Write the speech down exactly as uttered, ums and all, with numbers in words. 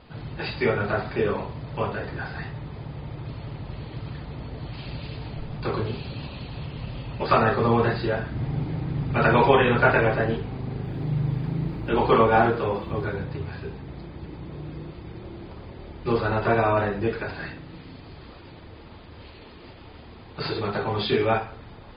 必要な助けをお与えください。特に幼い子供たちやまたご高齢の方々にご苦労があると伺っています。どうぞあなたが憐れんでください。そしてまたこの週は